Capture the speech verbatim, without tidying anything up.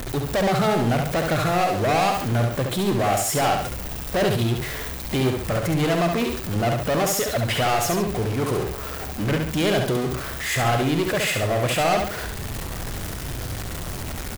उत्तमः नर्तकः वा नर्तकी वा स्यात् तर्हि ते प्रतिदिनमपि नर्तनस्य अभ्यासं कुर्युः। नृत्येन तु शारीरिकश्रमवशात्